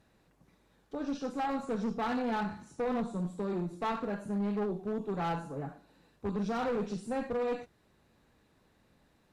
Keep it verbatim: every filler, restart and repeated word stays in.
Požeško-slavonska županija s ponosom stoji uz Pakrac na njegovu putu razvoja, podržavajući sve projekte